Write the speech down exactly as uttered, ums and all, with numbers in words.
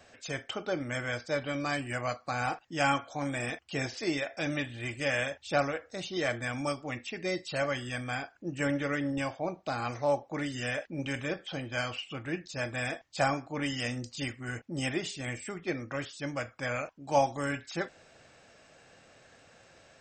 제 토대 매베 세드나 여봤다 양콩네 게시 아메리게 샬로 에시아네 먹본 치대 제와이나 정조로 녀혼탄 호쿠리에 뇌데 천자 수도 전에 장구리 연지구 니리신 숙진 로신바데 고글 즉